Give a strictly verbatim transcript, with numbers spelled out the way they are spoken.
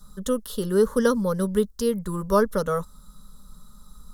দলটোৰ খেলুৱৈসুলভ মনোবৃত্তিৰ দুৰ্বল প্ৰদৰ্শনৰ